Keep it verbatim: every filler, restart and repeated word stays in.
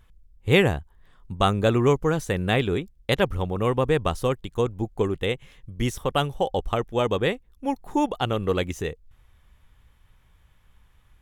হেৰা! বাংগালোৰৰ পৰা চেন্নাইলৈ এটা ভ্ৰমণৰ বাবে বাছৰ টিকট বুক কৰোঁতে বিছ শতাংশ অফাৰ পোৱাৰ বাবে মোৰ খুব আনন্দ লাগিছে।